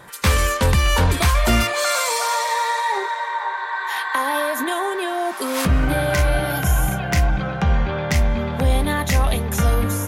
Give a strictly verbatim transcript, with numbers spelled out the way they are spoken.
I've known your goodness when I draw in close.